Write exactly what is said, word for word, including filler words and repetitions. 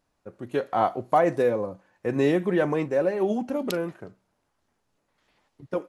É porque a- o pai dela é negro e a mãe dela é ultra branca. Então,